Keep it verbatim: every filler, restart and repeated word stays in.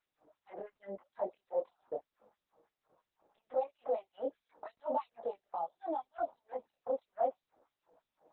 twenty twenty, when Joe Biden came to power, the number of homeless people surged